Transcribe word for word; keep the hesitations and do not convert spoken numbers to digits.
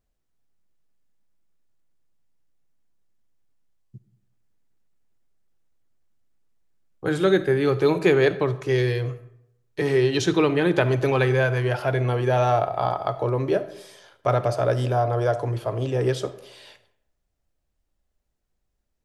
Pues es lo que te digo, tengo que ver porque eh, yo soy colombiano y también tengo la idea de viajar en Navidad a, a- a Colombia para pasar allí la Navidad con mi familia y eso.